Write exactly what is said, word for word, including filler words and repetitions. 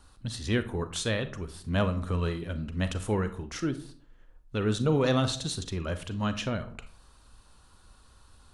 Missus Eyrecourt said, with melancholy and metaphorical truth, "There is no elasticity left in my child."